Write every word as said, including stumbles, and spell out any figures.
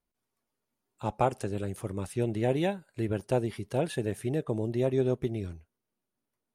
Aparte de la información diaria, Libertad Digital se define como un diario de opinión.